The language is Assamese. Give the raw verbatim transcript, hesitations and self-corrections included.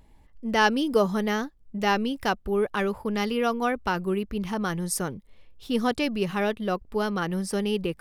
দামী গহনা, দামী কাপোৰ আৰু সোণালী ৰঙৰ পাগুৰি পিন্ধা মানুহজন সিহঁতে বিহাৰত লগ পোৱা মানুহজনেই দেখোন